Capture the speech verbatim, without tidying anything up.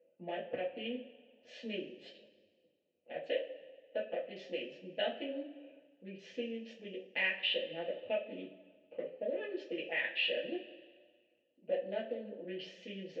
My puppy sneezed. That's it. The puppy sneezed. Nothing receives the action. Now the puppy performs the action, but nothing receives